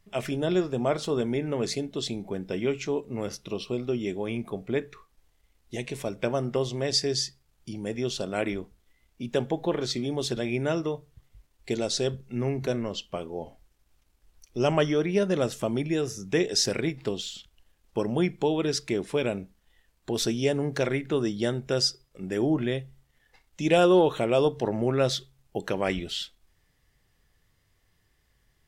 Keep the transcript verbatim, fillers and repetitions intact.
A finales de marzo de mil novecientos cincuenta y ocho nuestro sueldo llegó incompleto, ya que faltaban dos meses y medio salario, y tampoco recibimos el aguinaldo que la S E P nunca nos pagó. La mayoría de las familias de Cerritos, por muy pobres que fueran, poseían un carrito de llantas de hule, tirado o jalado por mulas o caballos.